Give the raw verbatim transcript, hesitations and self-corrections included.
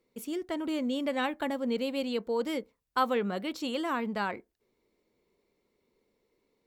கடைசியில் தன்னுடைய நீண்ட நாள் கனவு நிறைவேறிய போது அவள் மகிழ்ச்சியில் ஆழ்ந்தாள்.